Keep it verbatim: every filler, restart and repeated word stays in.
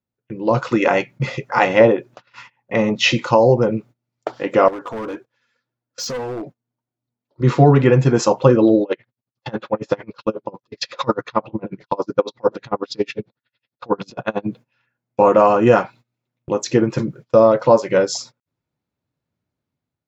And luckily, I I had it, and she called and it got recorded. So before we get into this, I'll play the little like ten, twenty second clip of Carter complimenting the closet. That was part of the conversation towards the end. But uh, yeah, let's get into the closet, guys.